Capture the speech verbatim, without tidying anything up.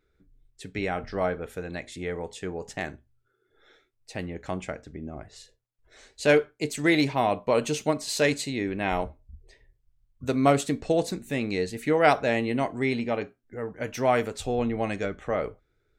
to be our driver for the next year or two or ten. ten-year contract would be nice. So it's really hard, but I just want to say to you now, the most important thing is if you're out there and you're not really got a, a, a drive at all and you want to go pro,